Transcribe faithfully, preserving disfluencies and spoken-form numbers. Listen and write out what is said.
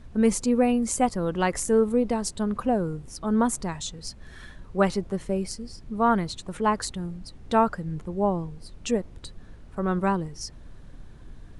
A misty rain settled like silvery dust on clothes, on mustaches, wetted the faces, varnished the flagstones, darkened the walls, dripped from umbrellas.